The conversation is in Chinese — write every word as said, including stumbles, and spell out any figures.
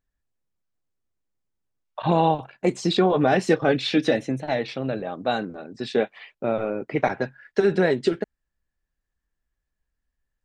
哦，哎，其实我蛮喜欢吃卷心菜生的凉拌的，就是呃，可以把它，对对对，就